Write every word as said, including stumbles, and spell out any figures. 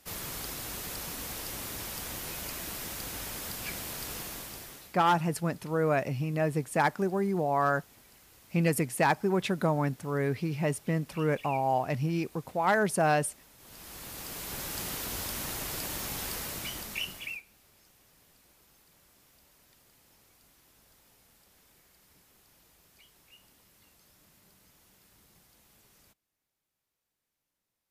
God has went through it, and he knows exactly where you are. He knows exactly what you're going through. He has been through it all, and he requires us